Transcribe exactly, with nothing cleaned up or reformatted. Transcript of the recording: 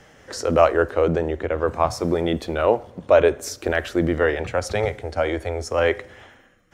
about your code than you could ever possibly need to know, but it can actually be very interesting. It can tell you things like,